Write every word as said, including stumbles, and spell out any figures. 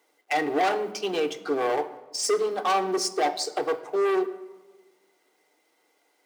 and one teenage girl sitting on the steps of a pool